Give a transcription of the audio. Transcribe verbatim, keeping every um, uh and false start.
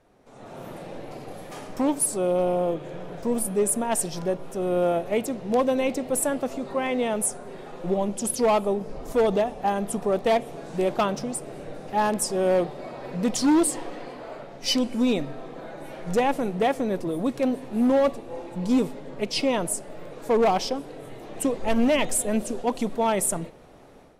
proves uh, proves this message that uh, eighty, more than eighty percent of Ukrainians want to struggle further and to protect their countries, and uh, the truth should win. Defin definitely, we cannot give a chance for Russia to annex and to occupy some